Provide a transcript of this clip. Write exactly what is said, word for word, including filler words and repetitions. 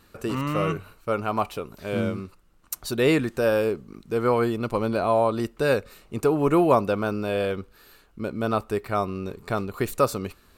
mm. för, för den här matchen. Mm. Um, så det är ju lite, det vi var inne på, men ja, lite, inte oroande, men, uh, men att det kan, kan skifta så mycket